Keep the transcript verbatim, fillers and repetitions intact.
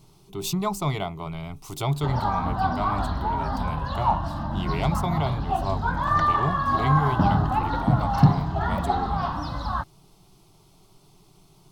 또 신경성이란 거는 부정적인 경험을 민감한 정도로 나타나니까 이 외향성이라는 요소하고는 반대로 불행 요인이라고 불리기도 할 만큼 일반적으로는